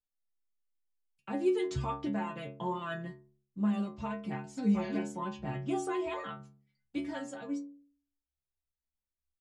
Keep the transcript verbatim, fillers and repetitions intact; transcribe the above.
I've even talked about it on my other podcast, oh, yeah? Podcast Launchpad. Yes, I have. Because I was